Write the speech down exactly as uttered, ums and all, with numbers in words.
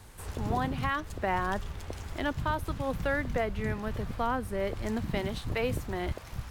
one half bath, and a possible third bedroom with a closet in the finished basement.